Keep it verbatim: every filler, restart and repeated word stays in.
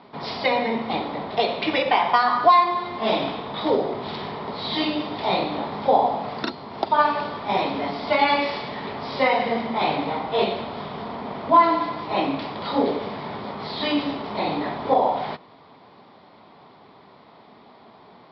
seven and eight， P 为一百八 ，one and two， three and four， five and six， seven and eight， one and two， three and four。